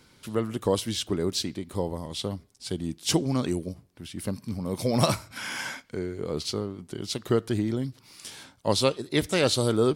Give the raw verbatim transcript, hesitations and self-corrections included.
hvad ville det koste, hvis vi skulle lave et C D-cover, og så sagde de to hundrede euro, det vil sige femten hundrede kroner, øh, og så, det, så kørte det hele, ikke? Og så efter jeg så havde lavet